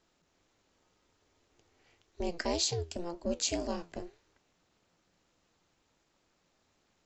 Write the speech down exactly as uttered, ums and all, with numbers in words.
мегащенки могучие лапы